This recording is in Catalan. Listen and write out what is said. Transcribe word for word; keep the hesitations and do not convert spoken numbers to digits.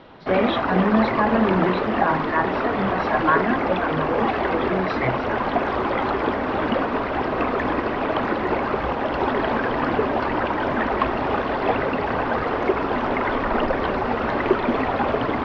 Consisteix en una estada lingüística a França d'una setmana durant l'agost de dos mil setze.